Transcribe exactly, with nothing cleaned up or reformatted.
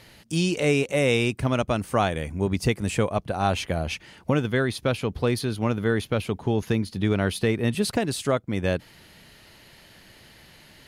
E A A coming up on Friday. We'll be taking the show up to Oshkosh. One of the very special places, one of the very special cool things to do in our state. And it just kind of struck me that